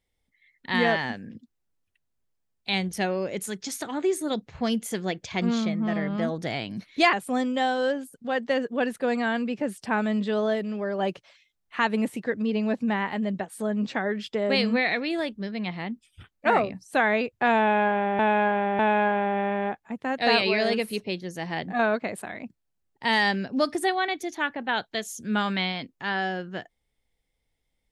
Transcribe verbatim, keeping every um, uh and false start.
Yep. Um, and so it's like just all these little points of like tension mm-hmm. that are building. Yes, Lynn knows what the what is going on because Tom and Julian were like having a secret meeting with Matt, and then Besselin charged in. Wait, where are we like moving ahead? Where oh, sorry. Uh, uh, I thought. Oh that yeah, was... you're like a few pages ahead. Oh, okay, sorry. Um, well, because I wanted to talk about this moment of